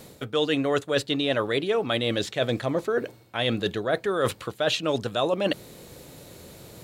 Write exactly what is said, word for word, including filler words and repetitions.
Building Northwest Indiana Radio. My name is Kevin Comerford. I am the Director of Professional Development.